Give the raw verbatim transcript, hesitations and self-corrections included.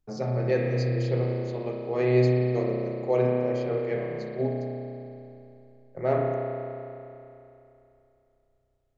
الزحمة ديّة بحيث إن الشبكة توصل لك كويس والجودة الquality بتاع الشبكة يبقى مضبوط. تمام؟